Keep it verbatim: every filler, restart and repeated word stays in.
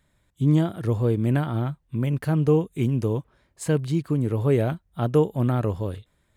ᱤᱧᱟᱹᱜ ᱨᱚᱦᱚᱭ ᱢᱮᱱᱟᱜᱼᱟ, ᱢᱮᱱᱠᱷᱟᱱ ᱫᱚ ᱤᱧ ᱫᱚ ᱥᱚᱵᱡᱤ ᱠᱚᱧ ᱨᱚᱦᱚᱭᱟ᱾ ᱟᱫᱚ ᱚᱱᱟ ᱨᱚᱦᱚᱭ